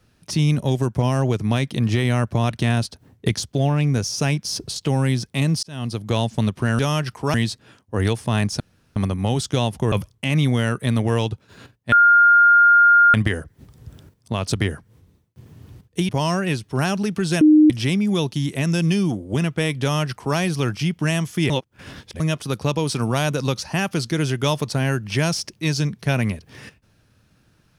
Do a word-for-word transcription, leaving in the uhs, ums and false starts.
Teen Over Par with Mike and J R podcast, exploring the sights, stories, and sounds of golf on the prairie. Dodge Prairies, where you'll find some of the most golf courses of anywhere in the world, and, and beer. Lots of beer. eight Par is proudly presented by Jamie Wilkie and the new Winnipeg Dodge Chrysler Jeep Ram Fiat. Stepping up to the clubhouse in a ride that looks half as good as your golf attire just isn't cutting it.